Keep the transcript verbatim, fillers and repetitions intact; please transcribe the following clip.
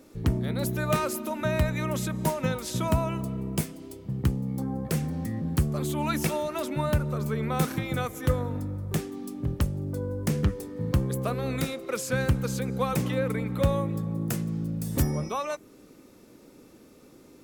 En este vasto medio no se pone el sol, tan solo hay zonas muertas de imaginación. Están omnipresentes en cualquier rincón. Cuando hablan